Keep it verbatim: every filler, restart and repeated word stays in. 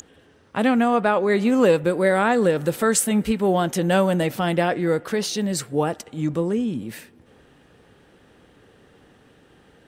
I don't know about where you live, but where I live, the first thing people want to know when they find out you're a Christian is what you believe.